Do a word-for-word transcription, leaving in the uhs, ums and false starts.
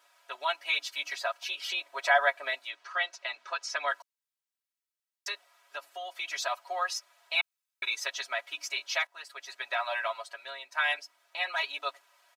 the one-page Future Self cheat sheet, which I recommend you print and put somewhere. The full Future Self course, and such as my Peak State checklist, which has been downloaded almost a million times, and my ebook